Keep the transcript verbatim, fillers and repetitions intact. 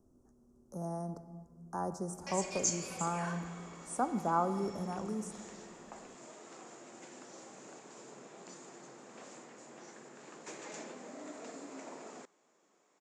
And I just hope that you find some value in at least